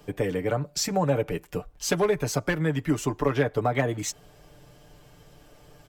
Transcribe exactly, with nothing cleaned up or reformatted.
Telegram Simone Repetto. Se volete saperne di più sul progetto, magari vi